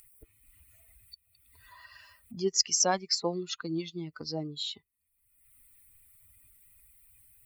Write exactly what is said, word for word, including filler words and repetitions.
детский садик солнышко нижнее казанище